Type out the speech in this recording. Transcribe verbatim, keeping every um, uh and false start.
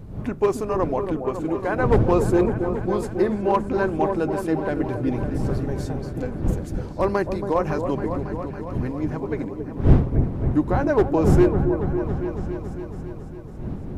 person or a mortal person. You can have a person who's immortal and mortal at the same time. It is meaningless. Doesn't make sense. That makes sense. Almighty God has no beginning. When we have a beginning, you can't have a person